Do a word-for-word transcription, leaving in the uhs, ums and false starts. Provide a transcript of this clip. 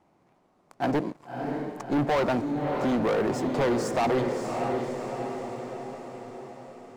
And the important keyword is a case study.